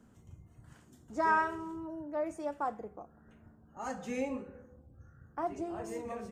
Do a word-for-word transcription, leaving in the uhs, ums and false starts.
Jam Garcia Padre po. Ah, Jane. Ah, Jane. Ah, Jane.